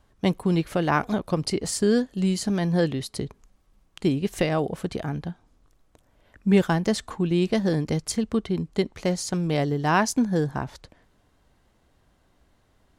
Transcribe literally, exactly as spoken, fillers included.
Man kunne ikke forlange at komme til at sidde, lige som man havde lyst til. Det er ikke fair over for de andre. Mirandas kollega havde endda tilbudt hende den plads, som Merle Larsen havde haft.